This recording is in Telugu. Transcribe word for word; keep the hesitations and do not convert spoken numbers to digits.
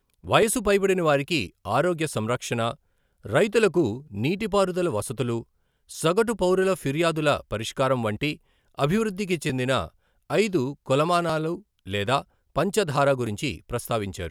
వయసు పైబడిన వారికి ఆరోగ్య సంరక్షణ, రైతులకు నీటిపారుదల వసతులు, సగటు పౌరుల ఫిర్యాదుల పరిష్కారం వంటి అభివృద్ధికి చెందిన ఐదు కొలమానాలు లేదా పంచధార గురించి ప్రస్తావించారు.